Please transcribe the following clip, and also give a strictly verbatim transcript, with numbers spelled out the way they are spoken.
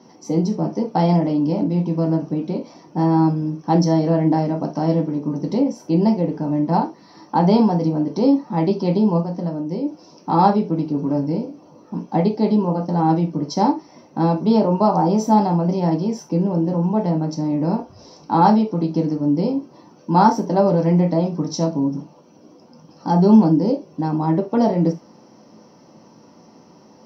செஞ்சு பார்த்து பயனடைங்க. Beauty parlour போயிட்டு அஞ்சாயிரம் ரெண்டாயிரம் பத்தாயிரம் இப்படி கொடுத்துட்டு ஸ்கின்னை கெடுக்க வேண்டாம். அதே மாதிரி வந்துட்டு அடிக்கடி முகத்தில் வந்து ஆவி பிடிக்கக்கூடாது. அடிக்கடி முகத்தில் ஆவி பிடிச்சா அப்படியே ரொம்ப வயசான மாதிரி ஆகி ஸ்கின் வந்து ரொம்ப டேமேஜ் ஆகிடும். ஆவி பிடிக்கிறது வந்து மாதத்தில் ஒரு ரெண்டு டைம் பிடிச்சா போதும். அதுவும் வந்து நாம் அடுப்பில் ரெண்டு